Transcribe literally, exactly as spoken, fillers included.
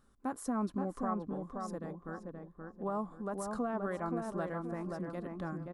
That sounds more that probable, sounds more probable, said Egbert. Said Egbert. Well, let's well, collaborate let's on collaborate this letter of thanks and get it done.